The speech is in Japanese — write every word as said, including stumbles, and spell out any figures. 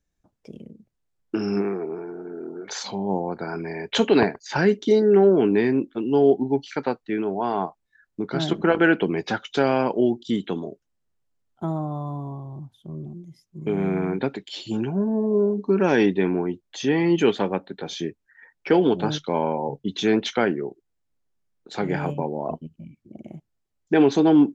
っていう。うーん、そうだね。ちょっとね、最近の年の動き方っていうのは、昔と比はい。べるとめちゃくちゃ大きいと思ああ、そうなんですう。うーん、ね。だって昨日ぐらいでもいちえん以上下がってたし、今日もお、確かいちえん近いよ、下げ幅えは。ー、でもその